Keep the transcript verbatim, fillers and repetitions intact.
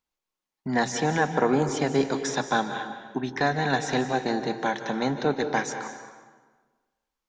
Nació en la provincia de Oxapampa, ubicada en la selva del departamento de Pasco.